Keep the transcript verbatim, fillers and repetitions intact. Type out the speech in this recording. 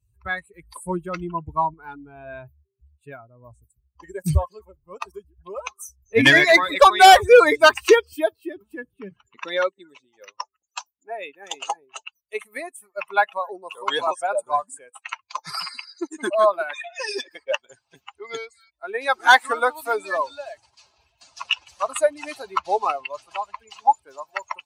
pech, ik vond jou niet meer Bram en uh, ja, dat was het. Ik dacht dagelijk met wat? Is dat je wat? Ik, nee, ik, ik, ik, ik kwam daar naartoe, ik dacht shit, shit, shit, shit, shit. Ik kon jou ook niet meer zien, joh. Nee, nee, nee. Ik weet een plek waar ondergrond waar bedrock zit. Oh, lekker. Jongens. Alleen je hebt echt geluk voor zo. Wat zijn die niet die bommen? Wat we dachten toen mochten. Dat mocht toch